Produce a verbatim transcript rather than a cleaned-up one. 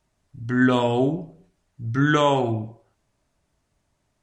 blow, blow